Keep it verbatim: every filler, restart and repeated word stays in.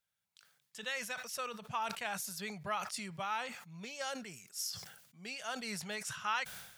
Today's episode of the podcast is being brought to you by MeUndies. MeUndies makes high